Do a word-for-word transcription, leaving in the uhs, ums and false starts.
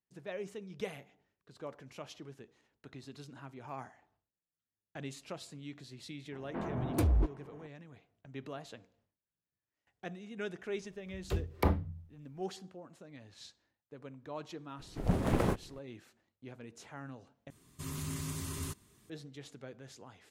It's the very thing you get because God can trust you with it because it doesn't have your heart. And he's trusting you because he sees you're like him and you can, you'll give it away anyway and be a blessing. And you know, the crazy thing is that, and the most important thing is that when God's your master and you're a slave, you have an eternal. It isn't just about this life.